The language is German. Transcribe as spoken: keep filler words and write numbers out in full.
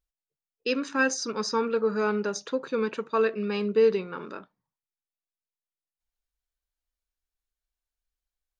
Ebenfalls zum Ensemble gehören das Tokyo Metropolitan Main Building No.